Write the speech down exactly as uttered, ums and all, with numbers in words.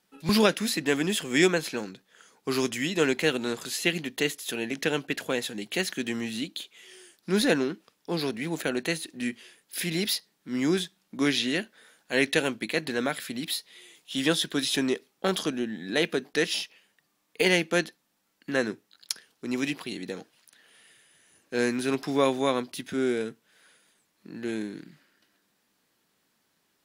Bonjour à tous et bienvenue sur Yomansland. Aujourd'hui, dans le cadre de notre série de tests sur les lecteurs M P trois et sur les casques de musique, nous allons aujourd'hui vous faire le test du Philips Muse Gojir, un lecteur M P quatre de la marque Philips qui vient se positionner entre l'iPod Touch et l'iPod Nano, au niveau du prix évidemment. Euh, nous allons pouvoir voir un petit peu euh, le...